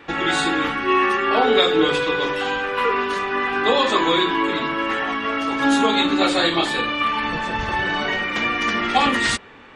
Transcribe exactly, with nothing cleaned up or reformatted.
お送りする音楽のひととき、どうぞごゆっくりおくつろぎくださいませ。本日